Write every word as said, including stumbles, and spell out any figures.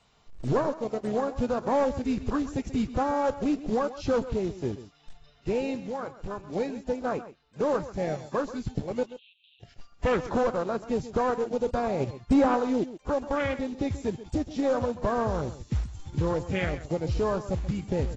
Welcome everyone to the Varsity three sixty-five Week one Showcases. Game one from Wednesday night, Norristown versus Plymouth. First quarter, let's get started with a bang. The alley-oop from Brandon Dixon to Jalen Barnes. Norristown's going to show us some defense